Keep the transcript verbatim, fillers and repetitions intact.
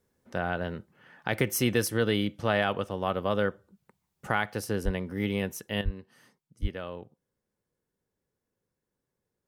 that. And I could see this really play out with a lot of other practices and ingredients in, you know,